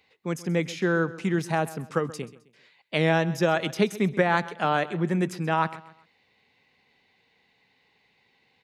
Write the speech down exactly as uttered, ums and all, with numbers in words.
He wants to make sure Peter's had some protein. And uh, it takes me back uh, within the Tanakh.